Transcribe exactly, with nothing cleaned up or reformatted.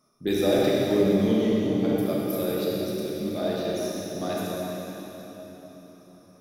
Beseitigt wurden nur die Hoheitsabzeichen des Dritten Reiches, meist